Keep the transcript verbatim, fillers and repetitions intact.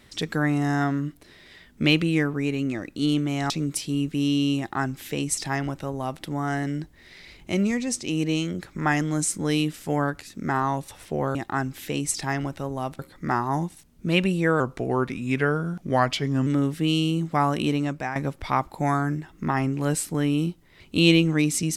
Instagram. Maybe you're reading your email, watching T V, on FaceTime with a loved one, and you're just eating mindlessly, forked mouth, fork on FaceTime with a loved mouth. Maybe you're a bored eater watching a movie while eating a bag of popcorn mindlessly, eating Reese's